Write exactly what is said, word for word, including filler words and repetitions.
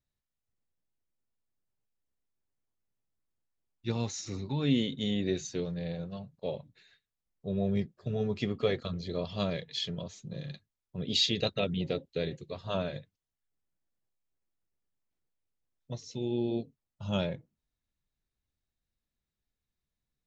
いや、すごいいいですよね。なんか、趣、趣深い感じが、はい、しますね。この石畳だったりとか、はい。まあ、そう、はい。